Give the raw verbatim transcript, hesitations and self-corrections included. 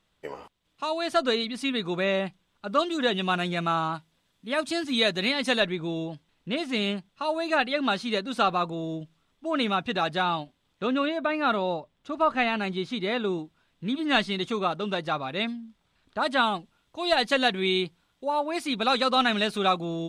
ဟာဝဲဆက်သွယ်ရေးပစ္စည်းတွေကိုပဲအသုံးပြုတဲ့မြန်မာနိုင်ငံမှာတယောက်ချင်းစီရဲ့သတင်းအချက်အလက်တွေကိုနေ့စဉ်ဟာဝဲကတရုတ်မှာရှိတဲ့သူ့စာပါကိုပို့နေမှာဖြစ်တာကြောင့်လုံခြုံရေးအပိုင်းကတော့ချိုးဖောက်ခံရနိုင်ခြေရှိတယ်လို့နည်းပညာရှင်တချို့ကသုံးသပ်ကြပါတယ်။ဒါကြောင့်ကိုယ့်ရဲ့အချက်အလက်တွေဟွာဝေးစီဘယ်လောက်ရောက်သွားနိုင်မလဲဆိုတာကို